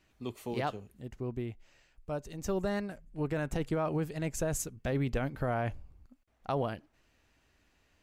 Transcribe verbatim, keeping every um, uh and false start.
look forward yep, to it. It will be. But until then, we're going to take you out with I N X S, Baby Don't Cry. I won't.